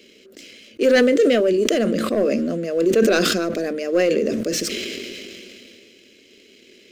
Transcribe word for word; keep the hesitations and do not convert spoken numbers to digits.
Y realmente mi abuelita era muy joven, ¿no? Mi abuelita trabajaba para mi abuelo y después